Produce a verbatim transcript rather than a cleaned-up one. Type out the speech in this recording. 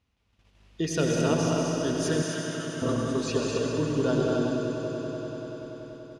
Es además el centro social y cultural